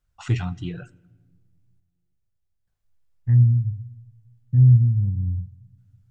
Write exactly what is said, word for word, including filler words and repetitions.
非常低的。嗯嗯。